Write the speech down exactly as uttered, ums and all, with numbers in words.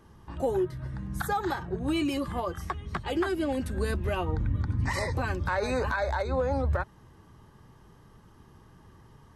cold. Summer really hot. I don't even want to wear bra or pants. Are you are, are you wearing a bra?